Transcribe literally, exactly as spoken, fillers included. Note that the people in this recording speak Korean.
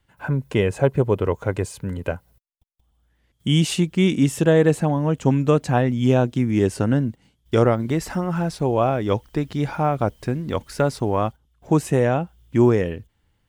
함께 살펴보도록 하겠습니다. 이 시기 이스라엘의 상황을 좀 더 잘 이해하기 위해서는 열왕기 상하서와 역대기 하 같은 역사서와 호세아, 요엘,